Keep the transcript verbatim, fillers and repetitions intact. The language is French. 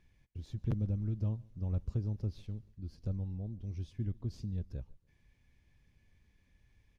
Je supplée Madame Le Dain dans la présentation de cet amendement dont je suis le cosignataire.